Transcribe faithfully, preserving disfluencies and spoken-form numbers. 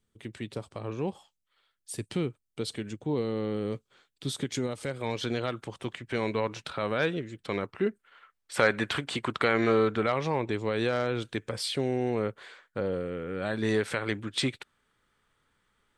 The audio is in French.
occupe huit heures par jour, c'est peu. Parce que du coup, euh, tout ce que tu vas faire en général pour t'occuper en dehors du travail, vu que t'en as plus, ça va être des trucs qui coûtent quand même euh, de l'argent, des voyages, des passions, euh, euh, aller faire les boutiques.